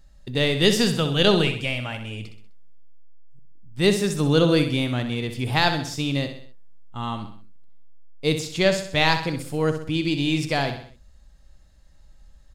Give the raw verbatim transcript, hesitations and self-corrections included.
They, this is the Little League game I need. This is the Little League game I need. If you haven't seen it, um, it's just back and forth. B B D's got